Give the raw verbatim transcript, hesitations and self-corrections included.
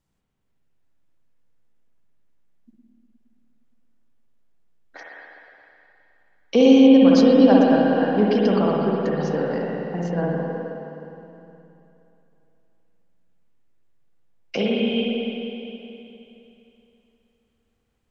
えー、でもじゅうにがつだったら雪とかは降ってましたよね。アイスランド。えー、